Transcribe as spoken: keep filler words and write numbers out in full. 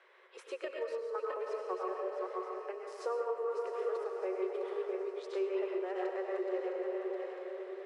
His ticket was on Macquarie's puzzle, and so is the first and by which they had left at the level.